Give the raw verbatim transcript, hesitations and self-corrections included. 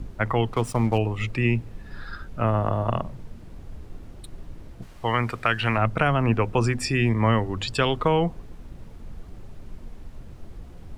nakoľko som bol vždy uh, poviem to tak, že naprávaný do pozícií mojou učiteľkou,